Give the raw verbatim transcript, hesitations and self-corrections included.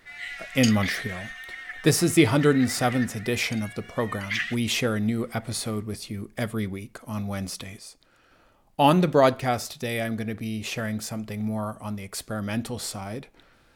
in Montreal. This is the one hundred seventh edition of the program. We share a new episode with you every week on Wednesdays. On the broadcast today, I'm going to be sharing something more on the experimental side.